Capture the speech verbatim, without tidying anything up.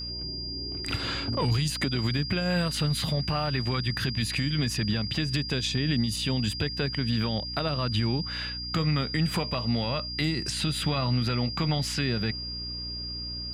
Au risque de vous déplaire, ce ne seront pas les voix du crépuscule, mais c'est bien Pièces détachées, l'émission du spectacle vivant à la radio, comme une fois par mois. Et ce soir, nous allons commencer avec